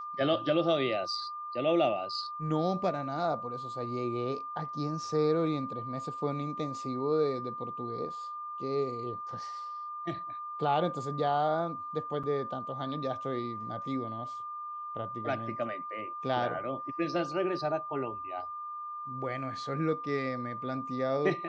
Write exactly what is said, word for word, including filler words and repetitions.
Ya lo, ya lo sabías, ya lo hablabas. No, para nada, por eso, o sea, llegué aquí en cero y en tres meses fue un intensivo de, de portugués, que pues, claro, entonces ya después de tantos años ya estoy nativo, ¿no? Prácticamente. Prácticamente, Claro. claro. ¿Y piensas regresar a Colombia? Bueno, eso es lo que me he planteado